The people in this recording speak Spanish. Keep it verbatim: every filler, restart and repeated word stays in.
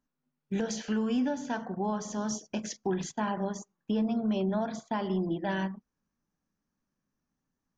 Los fluidos acuosos expulsados tienen menor salinidad.